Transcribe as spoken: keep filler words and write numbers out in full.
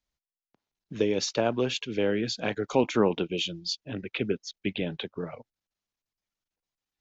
They established various agricultural divisions and the kibbutz began to grow.